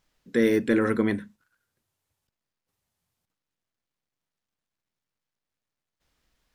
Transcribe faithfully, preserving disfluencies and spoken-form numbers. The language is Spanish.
Te, te lo recomiendo.